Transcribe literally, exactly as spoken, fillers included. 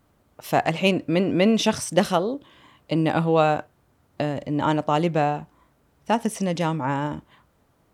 فالحين من من شخص دخل إنه هو إن أنا طالبة ثالث سنة جامعة